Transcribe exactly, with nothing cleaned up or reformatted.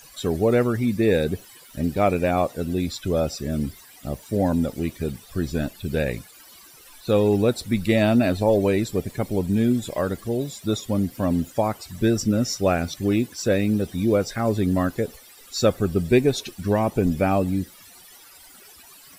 or whatever he did and got it out at least to us in a form that we could present today. So let's begin, as always, with a couple of news articles. This one from Fox Business last week, saying that the U S housing market suffered the biggest drop in value